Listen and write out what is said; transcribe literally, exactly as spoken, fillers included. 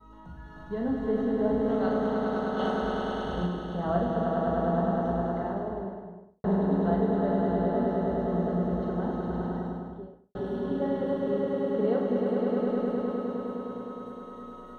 Yo no sé si tú has probado que ahora se va a trabajar más varios productos mucho más. Creo que